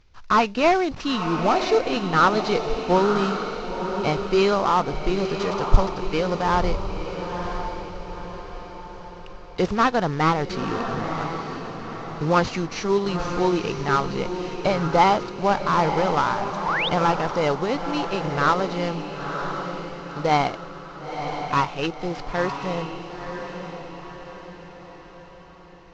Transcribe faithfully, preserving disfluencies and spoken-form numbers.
I guarantee you, once you acknowledge it fully and feel all the feels that you're supposed to feel about it, it's not going to matter to you anymore once you truly, fully acknowledge it. And that's what I realized. And like I said, with me acknowledging that I hate this person,